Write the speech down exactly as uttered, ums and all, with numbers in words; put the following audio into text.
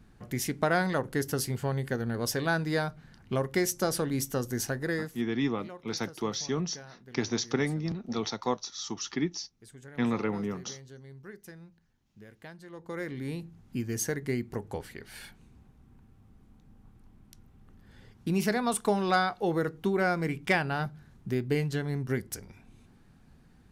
Participarán la Orquesta Simfònica de Nova Zelàndia, l'Orquestra Solistes de Zagreb... I deriven les actuacions que es desprenguin dels acords subscrits en les reunions. De Arcangelo Corelli y de Sergei Prokofiev. Iniciaremos con la obertura americana de Benjamin Britten.